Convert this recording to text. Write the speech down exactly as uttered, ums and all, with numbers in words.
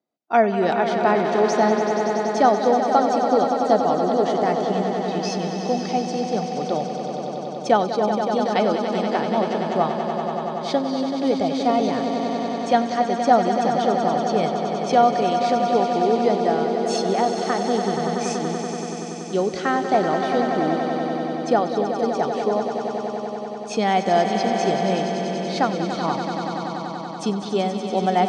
二月二十八日周三，教宗方济各在保禄六世大厅举行公开接见活动。教宗因还有一点感冒症状，声音略带沙哑，将他的教理讲授稿件交给圣座国务院的齐安帕内利蒙席，由他代劳宣读。教宗分享说：“亲爱的弟兄姐妹，上午好。今天我们来